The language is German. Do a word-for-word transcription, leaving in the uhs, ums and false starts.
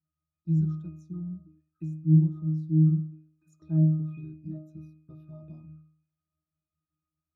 Diese Station ist nur von Zügen des Kleinprofil-Netzes beförderbar.